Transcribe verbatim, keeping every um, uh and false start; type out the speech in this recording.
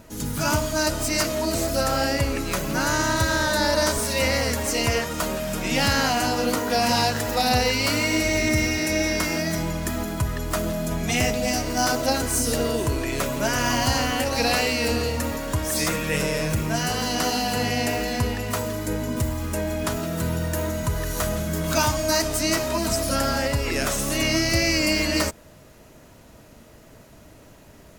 В комнате пустой и на рассвете я в руках твоих медленно танцую на краю вселенной. В комнате пустой я